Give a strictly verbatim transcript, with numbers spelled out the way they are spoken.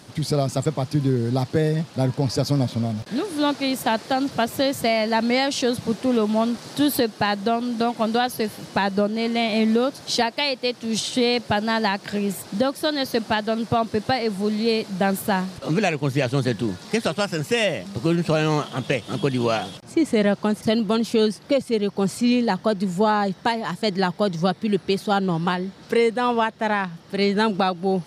Tout cela, ça fait partie de la paix, de la réconciliation nationale. Nous voulons qu'ils s'attendent parce que c'est la meilleure chose pour tout le monde. Tout se pardonne, donc on doit se pardonner l'un et l'autre. Chacun a été touché pendant la crise. Donc si on ne se pardonne pas, on ne peut pas évoluer dans ça. On veut la réconciliation, c'est tout. Que ce soit sincère pour que nous soyons en paix en Côte d'Ivoire. Si c'est réconcilié, c'est une bonne chose. Que se réconcilie la Côte d'Ivoire, pas à faire de la Côte d'Ivoire, puis le pays soit normal. Président Ouattara, président Gbagbo,